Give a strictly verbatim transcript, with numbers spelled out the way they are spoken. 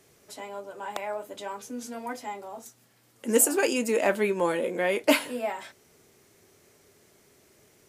Tangled in my hair with the Johnsons, no more tangles. And this so. is what you do every morning, right? Yeah.